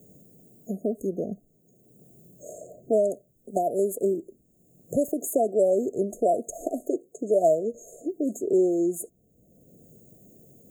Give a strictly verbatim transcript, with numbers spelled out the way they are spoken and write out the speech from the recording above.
I hope you do. Well, that is a perfect segue into our topic today, which is